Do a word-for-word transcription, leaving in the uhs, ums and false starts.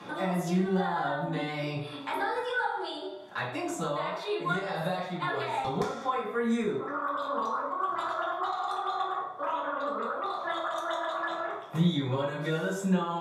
As you love me. As long as you love me. I think so. Backstreet Boys? Yeah, Backstreet Boys. Okay. So one point for you. Do you wanna build a snow?